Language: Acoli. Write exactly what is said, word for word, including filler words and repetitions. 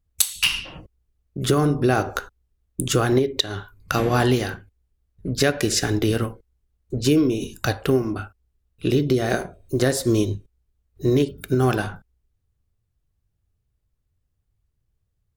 John Black, Juanita Kawalya, Jackie Chandiru, Jimmy Katumba, Lydia Jasmine, Nick Nola.